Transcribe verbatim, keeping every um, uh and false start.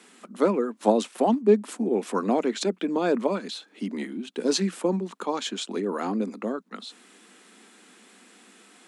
But Veller was one big fool for not accepting my advice, he mused as he fumbled cautiously around in the darkness.